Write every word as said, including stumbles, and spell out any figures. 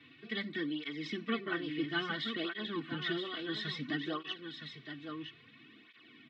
trenta dies i sempre planificant les feines en funció de les necessitats de l'ús.